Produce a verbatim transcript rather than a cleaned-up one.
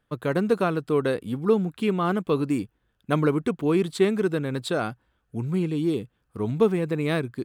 நம்ம கடந்த காலத்தோட இவ்ளோ முக்கியமான பகுதி நம்மள விட்டு போயிருச்சேங்கறத நெனச்சா உண்மையிலேயே ரொம்ப வேதனையா இருக்கு.